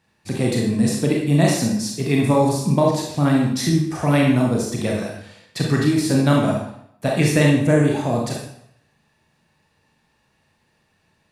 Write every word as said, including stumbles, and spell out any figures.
complicated in this, but it, in essence, it involves multiplying two prime numbers together to produce a number that is then very hard to